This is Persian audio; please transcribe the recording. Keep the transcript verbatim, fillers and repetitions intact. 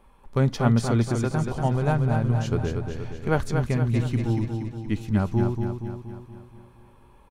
با این چند مثالی که زدم کاملا معلوم شده که وقتی میگم یکی بود، یکی نبود،